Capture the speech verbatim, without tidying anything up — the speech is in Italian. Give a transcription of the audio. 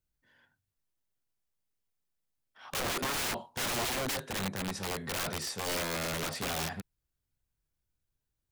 No, per nove e trenta mi sa che è gratis eh, la SIAE.